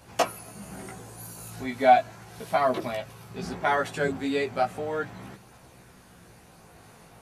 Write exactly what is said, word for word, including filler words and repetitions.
we've got the power plant. This is a Power Stroke V eight by Ford.